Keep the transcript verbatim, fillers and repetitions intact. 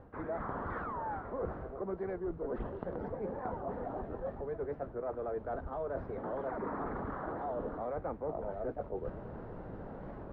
¿Cómo tiene viento? Un momento que están cerrando la ventana. Ahora sí, ahora sí. Ahora, ahora tampoco. Ahora, ahora tampoco.